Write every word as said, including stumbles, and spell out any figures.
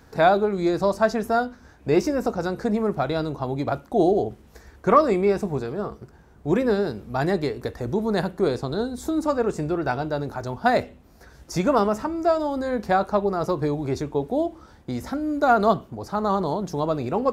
대학을 위해서 사실상 내신에서 가장 큰 힘을 발휘하는 과목이 맞고, 그런 의미에서 보자면 우리는 만약에 그러니까 대부분의 학교에서는 순서대로 진도를 나간다는 가정하에 지금 아마 삼 단원을 개학하고 나서 배우고 계실 거고, 이 삼 단원, 뭐 산화환원, 중화반응 이런 것